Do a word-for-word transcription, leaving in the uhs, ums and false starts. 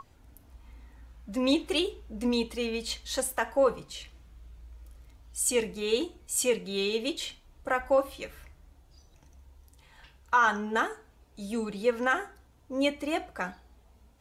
Дмитрий Дмитриевич Шостакович, Сергей Сергеевич Прокофьев, Анна Юрьевна Нетребко,